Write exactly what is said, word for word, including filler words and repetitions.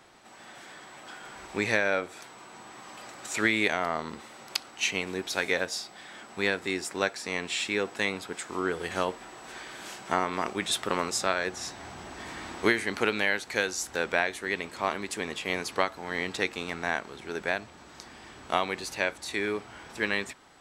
We have three um, chain loops, I guess. We have these Lexan shield things, which really help. Um, we just put them on the sides. We just put them there because the bags were getting caught in between the chain and the sprocket when we were intaking, and that was really bad. Um, we just have two three ninety-three